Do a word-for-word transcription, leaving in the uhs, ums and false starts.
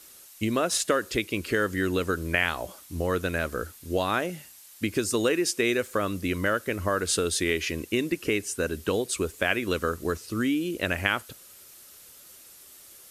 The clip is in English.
You must start taking care of your liver now more than ever. Why? Because the latest data from the American Heart Association indicates that adults with fatty liver were three and a half